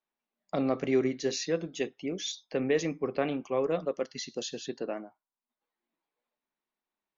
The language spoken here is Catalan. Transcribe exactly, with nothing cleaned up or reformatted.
En la priorització d'objectius també és important incloure la participació ciutadana.